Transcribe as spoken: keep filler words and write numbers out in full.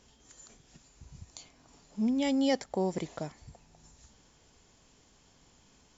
у меня нет коврика